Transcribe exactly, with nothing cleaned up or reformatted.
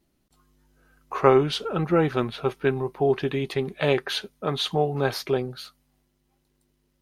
Crows and ravens have been reported eating eggs and small nestlings.